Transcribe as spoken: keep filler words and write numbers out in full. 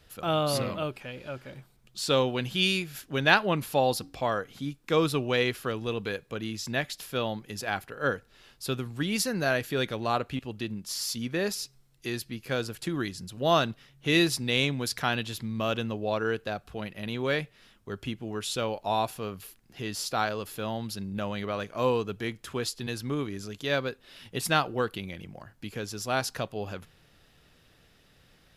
film. Oh, so, okay, okay. So when he when that one falls apart, he goes away for a little bit, but his next film is After Earth. So the reason that I feel like a lot of people didn't see this is because of two reasons. One, his name was kind of just mud in the water at that point anyway, where people were so off of his style of films and knowing about like, oh, the big twist in his movies. Like, yeah, but it's not working anymore because his last couple have